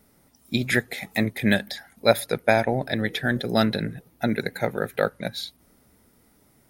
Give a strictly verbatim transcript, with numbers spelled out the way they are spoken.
Edric and Canute left the battle and returned to London under the cover of darkness.